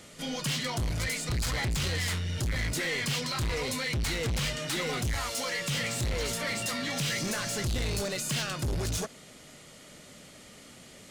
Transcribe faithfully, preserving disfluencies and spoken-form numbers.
Full through your home base like Trans Jam. Bam, bam, no lie, don't make it. Yo, I got what it takes to face the music. Knox a king when it's time for a drop.